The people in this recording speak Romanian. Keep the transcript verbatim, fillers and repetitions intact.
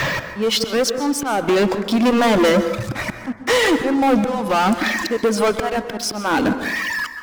Ești responsabil cu ghilimele în Moldova de dezvoltarea personală.